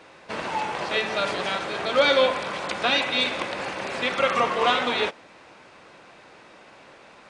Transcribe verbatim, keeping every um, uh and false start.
Sensacional. Desde luego, Nike siempre procurando y